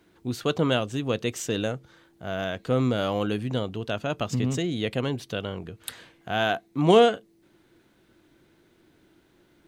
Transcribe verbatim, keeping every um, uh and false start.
ou soit Tom Hardy va être excellent, euh, comme euh, on l'a vu dans d'autres affaires, parce que, mm-hmm. tu sais, il y a quand même du talent, le gars. Euh, moi...